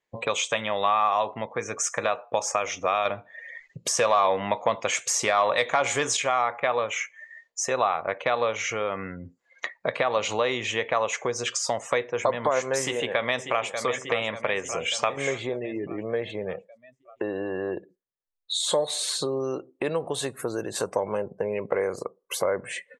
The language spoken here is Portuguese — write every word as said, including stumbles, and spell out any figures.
que eles tenham lá alguma coisa que se calhar te possa ajudar, sei lá, uma conta especial. É que às vezes já há aquelas, sei lá, aquelas... Hum, aquelas leis e aquelas coisas que são feitas oh, mesmo pá, especificamente imagina, para as pessoas que têm empresas, sabes? Imagina, Yuri, imagina. Uh, só se eu não consigo fazer isso atualmente na minha empresa, percebes?